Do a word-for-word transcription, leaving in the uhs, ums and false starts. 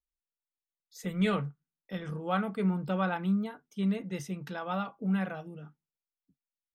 Señor, el ruano que montaba la niña tiene desenclavada una herradura.